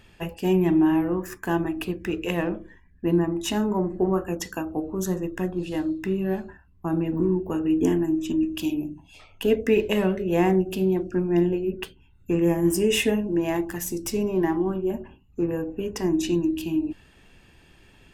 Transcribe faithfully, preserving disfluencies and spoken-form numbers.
la Kenya maarufu kama K P L lina mchango mkubwa katika kukuza vipaji vya mpira wa miguu kwa vijana nchini Kenya. K P L yaani Kenya Premier League ilianzishwa miaka sitini na moja iliyopita nchini Kenya.